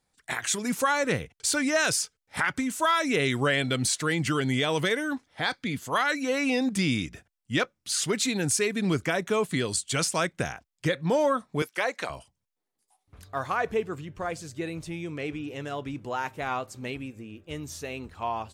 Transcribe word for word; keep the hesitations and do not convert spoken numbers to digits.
actually Friday. So yes, happy Friday, random stranger in the elevator. Happy Friday indeed. Yep, switching and saving with Geico feels just like that. Get more with Geico. Are high pay-per-view prices getting to you? Maybe M L B blackouts, maybe the insane cost